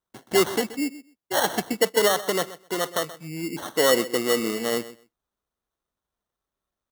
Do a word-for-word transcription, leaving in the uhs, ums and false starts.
eu sempre é, você fica pela, pela, pela parte histórica ali, mas